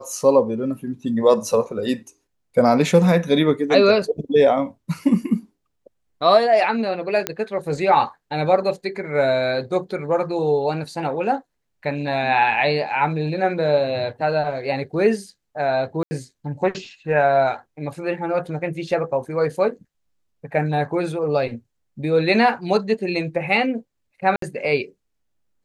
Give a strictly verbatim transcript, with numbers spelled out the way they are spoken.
الصلاة بيقولوا لنا في ميتنج بعد صلاة العيد. كان عليه شوية حاجات غريبة كده، انت ايوه يا اسطى. بتقول ليه يا عم؟ اه لا يا عم، انا بقول لك دكاتره فظيعه. انا برضه افتكر آه، الدكتور برضه وانا في سنه اولى كان آه، عاي- عامل لنا آه، بتاع ده يعني كويز آه، كويز هنخش آه، المفروض ان احنا نقعد في مكان فيه شبكه او فيه واي فاي. كان كويز اونلاين. بيقول لنا مده الامتحان خمس دقائق.